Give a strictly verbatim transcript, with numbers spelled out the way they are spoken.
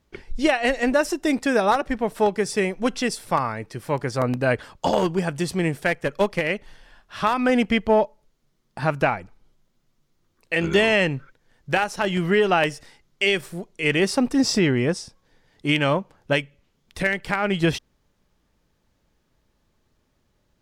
Yeah, and, and that's the thing too, that a lot of people are focusing, which is fine to focus on that. Oh, we have this many infected. Okay, how many people have died? And then that's how you realize if it is something serious, you know, like Tarrant County just